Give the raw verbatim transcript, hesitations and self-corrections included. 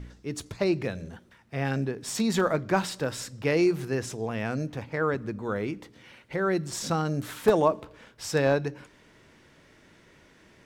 It's pagan. And Caesar Augustus gave this land to Herod the Great. Herod's son Philip said,